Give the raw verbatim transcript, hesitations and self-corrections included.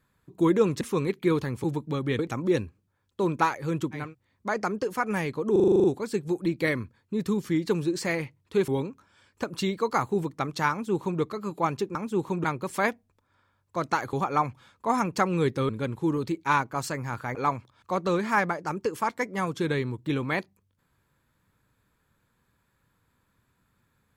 Cuối đường phường Ít Kiêu, thành phố vực bờ biển tắm biển, tồn tại hơn chục năm. Bãi tắm tự phát này có đủ các dịch vụ đi kèm như thu phí trông giữ xe, thuê uống, thậm chí có cả khu vực tắm tráng dù không được các cơ quan chức năng dù không đang cấp phép. Còn tại Khối Hạ Long, có hàng trăm người tới gần khu đô thị A Cao Xanh Hà Khánh Long, có tới hai bãi tắm tự phát cách nhau chưa đầy một ki lô mét.